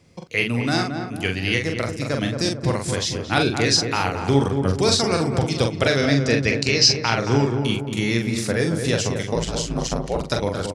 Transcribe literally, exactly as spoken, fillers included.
en una, yo diría que prácticamente profesional, que es Ardour. ¿Nos puedes hablar un poquito brevemente de qué es Ardour y qué diferencias o qué cosas nos aporta con respecto